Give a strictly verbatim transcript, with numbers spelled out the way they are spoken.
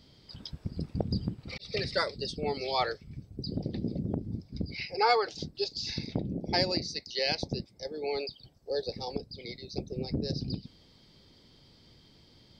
Just going to start with this warm water. And I would just highly suggest that everyone wears a helmet when you do something like this.